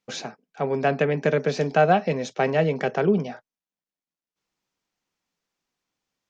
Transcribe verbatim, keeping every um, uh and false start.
abundantemente representada en España y en Cataluña.